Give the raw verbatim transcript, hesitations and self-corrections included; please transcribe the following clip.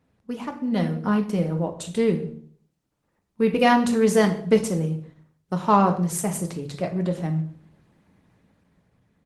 We had no idea what to do. We began to resent bitterly the hard necessity to get rid of him.